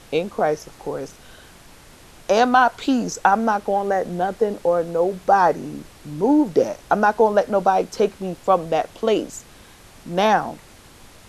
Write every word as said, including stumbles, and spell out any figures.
in Christ, of course, and my peace, I'm not going to let nothing or nobody move that. I'm not going to let nobody take me from that place. Now,